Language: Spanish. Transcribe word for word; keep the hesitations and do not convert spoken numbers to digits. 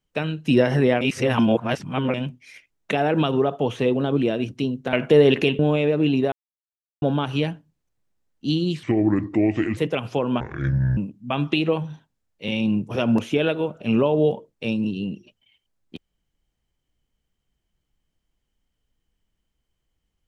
cantidades de raíces, amorfas, mamren. Cada armadura posee una habilidad distinta, parte del que mueve habilidad como magia y sobre todo se, se transforma en vampiro, en o sea, murciélago, en lobo, en